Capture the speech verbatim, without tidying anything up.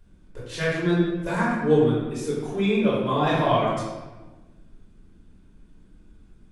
But gentlemen, that woman is the queen of my heart.